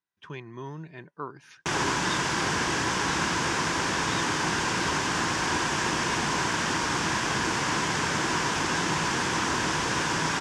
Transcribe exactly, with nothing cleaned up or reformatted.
between Moon and Earth.